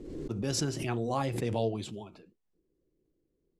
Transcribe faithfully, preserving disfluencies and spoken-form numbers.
the business and life they've always wanted.